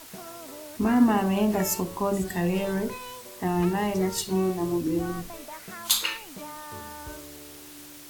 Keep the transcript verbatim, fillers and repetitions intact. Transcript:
Mama ameenda sokoni Kalewe na wanaye Nachimu na Mugeni.